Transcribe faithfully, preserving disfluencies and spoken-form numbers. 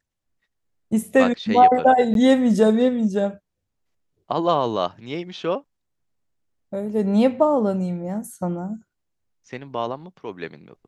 Bak İstemiyorum. şey Hayır, yaparım. hayır, yemeyeceğim, yemeyeceğim. Allah Allah. Niyeymiş o? Öyle niye bağlanayım ya sana? Senin bağlanma problemin mi bu?